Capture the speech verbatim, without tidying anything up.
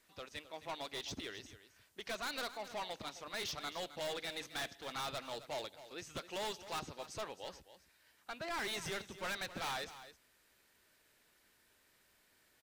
in conformal gauge theories, because under a conformal transformation, a null polygon is mapped to another null polygon. So this is a closed class of observables, and they are easier to parameterize